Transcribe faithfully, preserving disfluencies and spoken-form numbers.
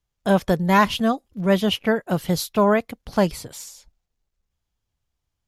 of the National Register of Historic Places.